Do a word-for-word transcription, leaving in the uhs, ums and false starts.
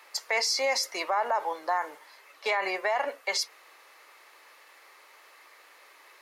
Espècie estival abundant, que a l'hivern és